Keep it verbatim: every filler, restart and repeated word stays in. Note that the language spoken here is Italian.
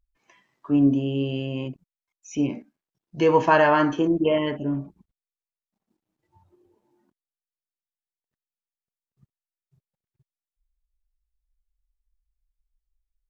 Quindi sì, devo fare avanti e indietro.